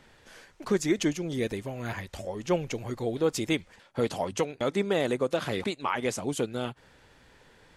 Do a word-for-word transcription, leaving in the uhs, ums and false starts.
佢自己最中意嘅地方咧係台中，仲去過好多次添。去台中有啲咩你覺得係必買嘅手信啦？